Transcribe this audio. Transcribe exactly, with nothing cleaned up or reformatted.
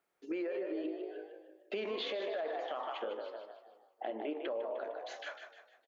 We are the thin shell type structures and we talk abstract.